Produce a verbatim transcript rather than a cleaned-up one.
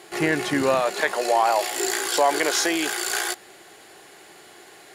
tend to uh, take a while. So I'm gonna see